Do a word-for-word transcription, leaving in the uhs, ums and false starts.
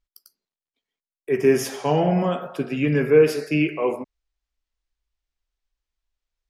It is home to the University of